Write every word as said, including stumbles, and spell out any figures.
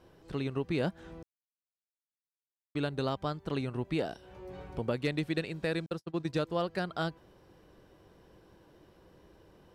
triliun rupiah, sembilan puluh delapan triliun rupiah. Pembagian dividen interim tersebut dijadwalkan akan